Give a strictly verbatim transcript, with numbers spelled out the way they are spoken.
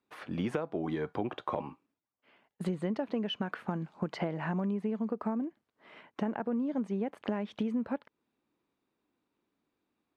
lisa boje punkt com. Sie sind auf den Geschmack von Hotelharmonisierung gekommen? Dann abonnieren Sie jetzt gleich diesen Podcast.